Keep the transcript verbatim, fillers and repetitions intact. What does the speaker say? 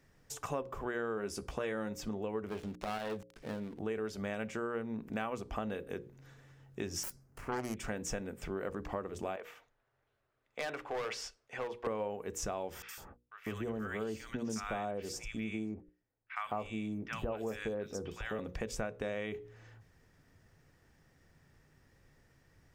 club career as a player in some of the lower division sides, and later as a manager, and now as a pundit. It is pretty transcendent through every part of his life. And of course, Hillsborough itself, revealing a very human side of Stevie, how he dealt with it as a player on the pitch that day.